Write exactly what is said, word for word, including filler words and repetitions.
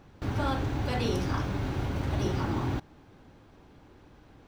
ก็ก็ดีค่ะก็ดีค่ะหมอ